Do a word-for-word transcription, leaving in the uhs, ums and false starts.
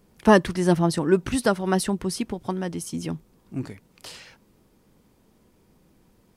Enfin, toutes les informations. Le plus d'informations possible pour prendre ma décision. Ok.